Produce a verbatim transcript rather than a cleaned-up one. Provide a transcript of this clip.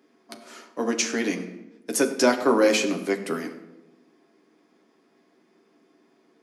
or retreating. It's a declaration of victory.